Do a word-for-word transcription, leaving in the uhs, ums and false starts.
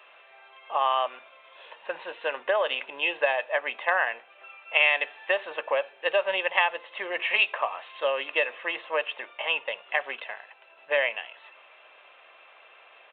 Um, since it's an ability, you can use that every turn. And if this is equipped, it doesn't even have its two retreat costs, so you get a free switch through anything every turn. Very nice.